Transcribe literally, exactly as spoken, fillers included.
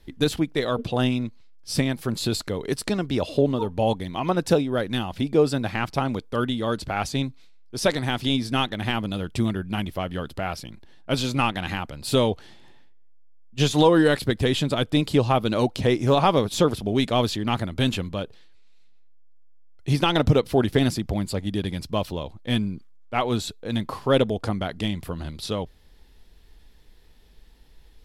This week they are playing San Francisco. It's going to be a whole nother ball game. I'm going to tell you right now, if he goes into halftime with thirty yards passing, the second half he's not going to have another two hundred ninety-five yards passing. That's just not going to happen. So just lower your expectations. I think he'll have an okay, he'll have a serviceable week. Obviously, you're not going to bench him, but he's not going to put up forty fantasy points like he did against Buffalo. And that was an incredible comeback game from him. So